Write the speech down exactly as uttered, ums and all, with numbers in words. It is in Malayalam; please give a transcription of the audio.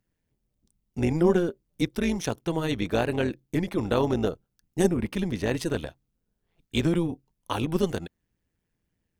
നിന്നോട് ഇത്രയും ശക്തമായ വികാരങ്ങൾ എനിക്കുണ്ടാവുമെന്ന് ഞാൻ ഒരിക്കലും വിചാരിച്ചതല്ല. ഇതൊരു അത്ഭുതം തന്നെ.